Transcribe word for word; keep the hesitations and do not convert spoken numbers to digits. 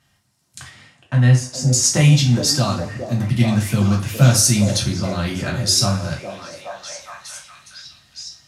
And there's some staging that's done in the beginning of the film with the first scene between Lanai and his son there.